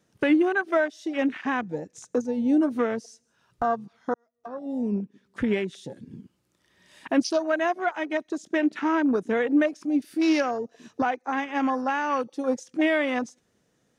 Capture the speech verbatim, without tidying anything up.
The universe she inhabits is a universe of her own creation. And so whenever I get to spend time with her, it makes me feel like I am allowed to experience